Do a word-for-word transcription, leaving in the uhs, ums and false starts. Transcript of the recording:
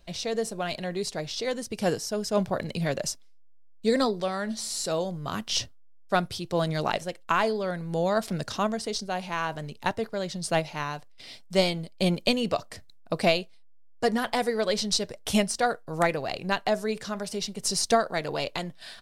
I share this when I introduced her. I share this because it's so, so important that you hear this. You're going to learn so much from people in your lives. Like I learn more from the conversations I have and the epic relationships I have than in any book. Okay. But not every relationship can start right away. Not every conversation gets to start right away. And